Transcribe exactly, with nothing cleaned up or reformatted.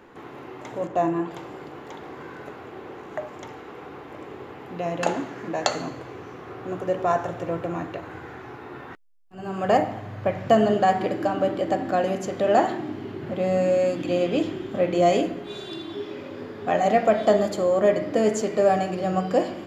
കൂട്ടാനാണ്. എല്ലാവരും ഒന്ന് ഉണ്ടാക്കി നോക്കാം. നമുക്കിതൊരു പാത്രത്തിലോട്ട് മാറ്റാം. നമ്മുടെ പെട്ടെന്ന് ഉണ്ടാക്കിയെടുക്കാൻ പറ്റിയ തക്കാളി വെച്ചിട്ടുള്ള ഒരു ഗ്രേവി റെഡിയായി. വളരെ പെട്ടെന്ന് ചോറ് എടുത്ത് വെച്ചിട്ട് വേണമെങ്കിൽ നമുക്ക്